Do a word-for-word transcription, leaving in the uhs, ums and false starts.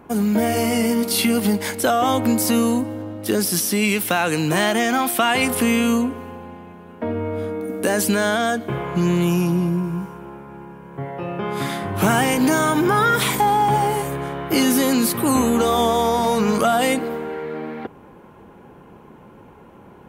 The man that you've been talking to, just to see if I get mad and I'll fight for you. But that's not me. Right now my head isn't screwed on right.